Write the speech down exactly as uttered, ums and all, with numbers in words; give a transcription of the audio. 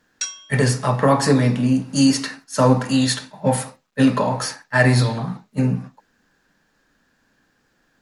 It is approximately east-southeast of Willcox, Arizona in